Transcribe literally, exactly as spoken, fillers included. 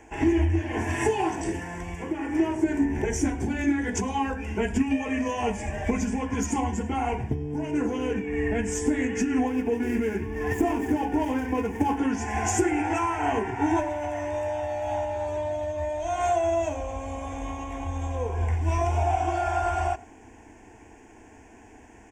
He didn't give a fuck about nothing except playing that guitar and doing what he loves, which is what this song's about. Brotherhood and staying true to what you believe in. South Call Broham, motherfuckers, sing it loud! Whoa!